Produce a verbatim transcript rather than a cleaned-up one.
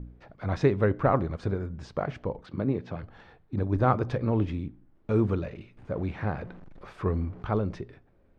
And I say it very proudly, and I've said it at the dispatch box many a time, you know, without the technology overlay that we had from Palantir,